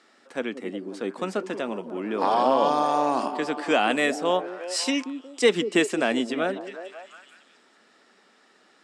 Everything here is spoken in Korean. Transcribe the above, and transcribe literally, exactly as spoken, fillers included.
를 데리고서 이 콘서트장으로 몰려와요. 아 그래서 그 안에서 실제 비티에스는 아니지만